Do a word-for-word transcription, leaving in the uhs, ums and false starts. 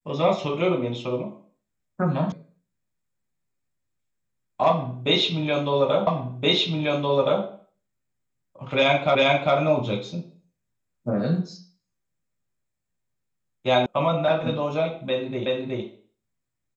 O zaman soruyorum yeni sorumu. Tamam. Abi beş milyon dolara, abi beş milyon dolara reenkar, reenkarne olacaksın. Evet. Yani ama nerede doğacak belli değil, belli değil.